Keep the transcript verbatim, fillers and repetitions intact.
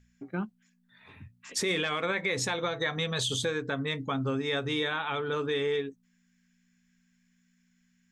Sí, la verdad que es algo que a mí me sucede también cuando día a día hablo de